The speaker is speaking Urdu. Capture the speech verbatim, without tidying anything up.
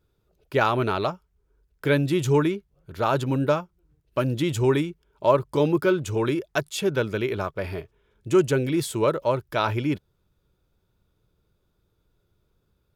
کیامن آلا، کرنجی جھوڑی، راجمنڈا، پنجی جھوڑی اور کومکل جھوڑی اچھے دلدلی علاقے ہیں جو جنگلی سؤر اور کاہلی